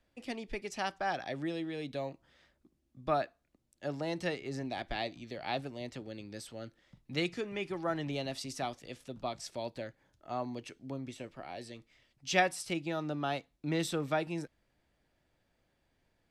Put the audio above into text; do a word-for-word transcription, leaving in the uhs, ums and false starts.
think Kenny Pickett's half bad. I really, really don't. But Atlanta isn't that bad either. I have Atlanta winning this one. They could make a run in the N F C South if the Bucs falter, um, which wouldn't be surprising. Jets taking on the Minnesota Vikings.